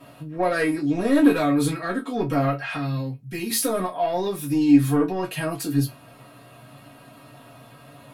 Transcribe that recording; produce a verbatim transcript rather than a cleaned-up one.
what I landed on was an article about how, based on all of the verbal accounts of his